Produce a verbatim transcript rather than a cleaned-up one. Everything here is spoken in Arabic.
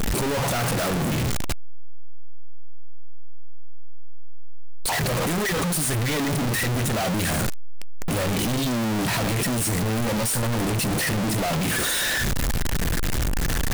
القوة بتاعت الأول. طب إيه هي الرياضات الذهنية اللي أنت بتحبي تلعبيها؟ يعني إيه الحاجات الذهنية مثلا اللي أنت بتحبي تلعبيها؟